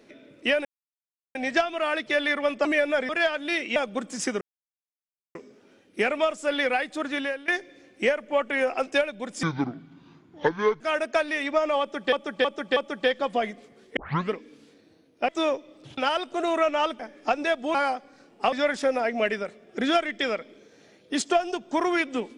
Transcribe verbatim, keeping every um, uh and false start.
ಏನು ನಿಜಾಮರ ಆಳ್ವಿಕೆಯಲ್ಲಿ ಇರುವಂತಹ ಅಲ್ಲಿ ಗುರುತಿಸಿದ್ರು. ಯರ್ಮರ್ಸ್ ಅಲ್ಲಿ ರಾಯಚೂರು ಜಿಲ್ಲೆಯಲ್ಲಿ ಏರ್ಪೋರ್ಟ್ ಅಂತ ಹೇಳಿ ಗುರುತಿಸಿದ್ರು. ಅಡಕಲ್ಲಿ ವಿಮಾನ ಹೊತ್ತು ಟೇಕ್ ಆಫ್ ಆಗಿತ್ತು. ಅದು ನಾಲ್ಕು ನೂರ ನಾಲ್ಕು ಅಂದೇ ರಿಸರ್ವೇಶನ್ ಆಗಿ ಮಾಡಿದ್ದಾರೆ, ರಿಸರ್ವ್ ಇಟ್ಟಿದ್ದಾರೆ. ಇಷ್ಟೊಂದು ಕುರುವಿದ್ದು